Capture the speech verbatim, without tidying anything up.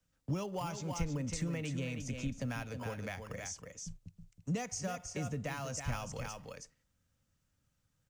Will Washington, Washington win too many, too many games to keep them out of the quarterback, quarterback race? race? Next up Next is the Dallas, is the Dallas Cowboys. Cowboys.